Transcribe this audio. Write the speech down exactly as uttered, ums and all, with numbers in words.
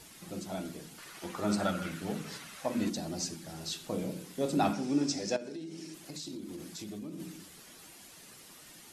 어떤 사람들, 뭐 그런 사람들도 포함되어 있지 않았을까 싶어요. 여하튼 앞부분은 제자들이 핵심이고 지금은